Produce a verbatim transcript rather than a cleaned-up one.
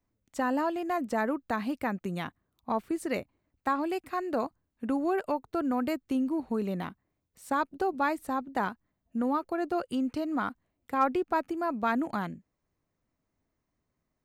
ᱪᱟᱞᱟᱣ ᱞᱮᱱᱟ ᱡᱟᱹᱨᱩᱲ ᱛᱟᱦᱮᱸ ᱠᱟᱱ ᱛᱤᱧᱟᱹ ᱚᱯᱷᱤᱥ ᱨᱮ ᱛᱟᱦᱚᱞᱮ ᱠᱷᱟᱱ ᱫᱚ ᱨᱩᱣᱟᱹᱲ ᱚᱠᱛᱚ ᱱᱚᱸᱰᱮ ᱛᱤᱸᱜᱩ ᱦᱩᱭ ᱞᱮᱱᱟ ᱥᱟᱵ ᱫᱚ ᱵᱟᱭ ᱥᱟᱵ ᱫᱟ ᱱᱚᱣᱟ ᱠᱚᱨᱮ ᱫᱚ ᱤᱧ ᱴᱷᱮᱱ ᱢᱟ ᱠᱟᱣᱰᱤ ᱯᱟᱹᱛᱤ ᱢᱟ ᱵᱟᱹᱱᱩᱜ ᱟᱱ᱾